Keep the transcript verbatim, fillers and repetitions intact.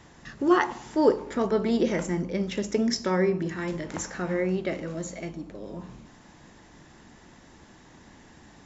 What food probably has an interesting story behind the discovery that it was edible